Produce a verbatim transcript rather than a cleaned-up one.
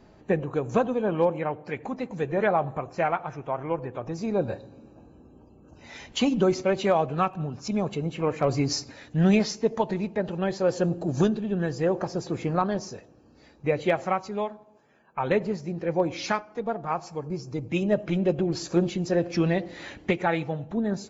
pentru că văduvele lor erau trecute cu vederea la împărțeala ajutoarelor de toate zilele. Cei doisprezece au adunat mulțimea ucenicilor și au zis: nu este potrivit pentru noi să lăsăm cuvântul lui Dumnezeu ca să slujim la mese. De aceea, fraților, alegeți dintre voi șapte bărbați vorbiți de bine, plini de Duhul Sfânt și înțelepciune, pe care îi vom pune în